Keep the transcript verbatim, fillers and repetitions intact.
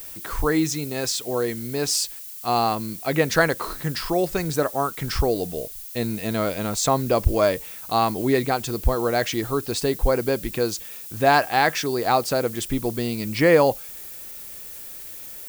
craziness or a miss, um, again, trying to c- control things that aren't controllable in, in, a, in a summed up way. Um, we had gotten to the point where it actually hurt the state quite a bit because that actually, outside of just people being in jail,